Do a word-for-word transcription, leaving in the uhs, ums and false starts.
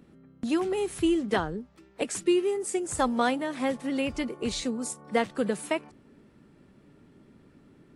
You may feel dull, experiencing some minor health-related issues that could affect